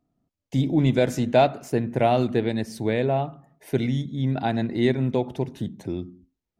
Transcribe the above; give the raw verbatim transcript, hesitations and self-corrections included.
Die Universidad Central de Venezuela verlieh ihm einen Ehrendoktortitel.